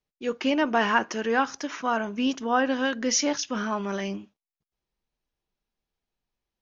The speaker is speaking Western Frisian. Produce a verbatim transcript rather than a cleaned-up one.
Jo kinne by har terjochte foar in wiidweidige gesichtsbehanneling.